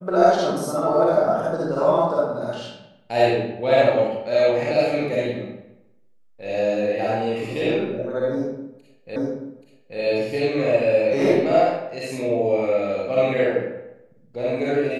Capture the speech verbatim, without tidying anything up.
بالاكشن، بس انا بقول لك انا بحب الدراما اكتر من الاكشن. ايوه، وانا برضه أه وبحب الافلام الجريمه. أه يعني في فيلم طب جميل. أه في فيلم أه ايه؟ جريمه اسمه جان جيرل. جان جيرل